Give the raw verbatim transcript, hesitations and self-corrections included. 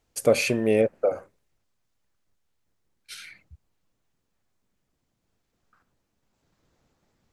sta scimmietta.